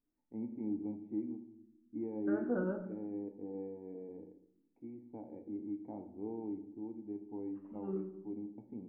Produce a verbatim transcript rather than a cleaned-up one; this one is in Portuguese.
enfim, os antigos, e aí Aham, é, é, quis, sa- e, e casou e tudo, e depois, talvez sim. por, in- assim,